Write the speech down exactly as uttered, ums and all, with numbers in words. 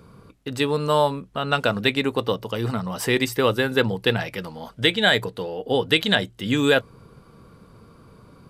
自分のなんかのできることとかいうふうなのは整理しては全然持ってないけども、できないことをできないっていうや